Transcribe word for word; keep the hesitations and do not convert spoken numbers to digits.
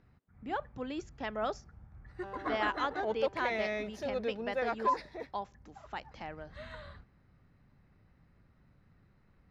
Beyond police cameras, there are other data that we can make better use of to fight terror.